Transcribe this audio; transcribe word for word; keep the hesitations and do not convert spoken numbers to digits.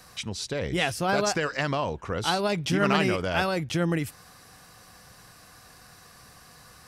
stage. Yeah, so I that's their M O, Chris. I like Germany. Even I know that. I like Germany.